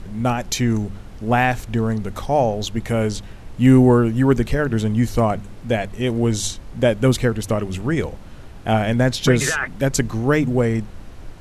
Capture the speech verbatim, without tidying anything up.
not to laugh during the calls because you were you were the characters and you thought that it was that those characters thought it was real, uh, and that's just exactly. that's a great way